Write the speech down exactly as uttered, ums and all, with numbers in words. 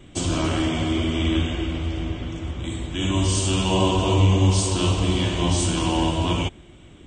اهدنا الصراط المستقيم صراط